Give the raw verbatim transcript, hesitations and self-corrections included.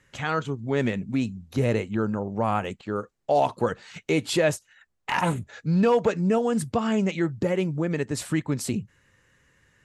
encounters with women, we get it. You're neurotic. You're awkward. It just, ah, no, but no one's buying that you're betting women at this frequency.